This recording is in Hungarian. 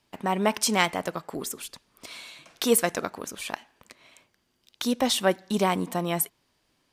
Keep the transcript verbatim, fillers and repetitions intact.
Már megcsináltátok a kurzust. Kész vagytok a kurzussal. Képes vagy irányítani az